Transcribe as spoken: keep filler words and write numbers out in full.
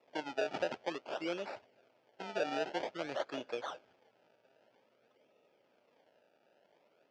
de diversas colecciones y de libros manuscritos.